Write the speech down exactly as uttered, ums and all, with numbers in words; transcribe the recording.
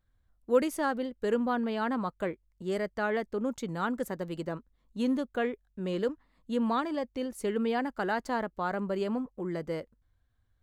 ஒடிசாவில் பெரும்பான்மையான மக்கள் (ஏறத்தாழ தொண்ணூற்றி நான்கு சதவிகிதம்) இந்துக்கள், மேலும் இம்மாநிலத்தில் செழுமையான கலாச்சார பாரம்பரியமும் உள்ளது.